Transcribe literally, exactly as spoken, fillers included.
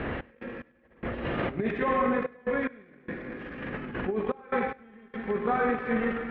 Нічого не повинні. У завісті, у завісті